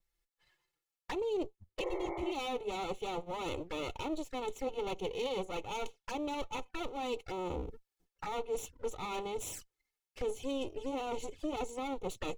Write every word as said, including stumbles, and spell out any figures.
I mean, it can be P R'd, y'all, if y'all want, but I'm just gonna tell you like it is. Like, I I know, I felt like um August was honest, because he, he, has, he has his own perspective.